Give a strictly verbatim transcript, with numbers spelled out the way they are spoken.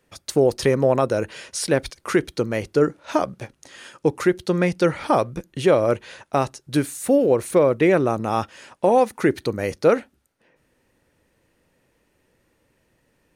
två, tre månader släppt Cryptomator Hub. Och Cryptomator Hub gör att du får fördelarna av Cryptomator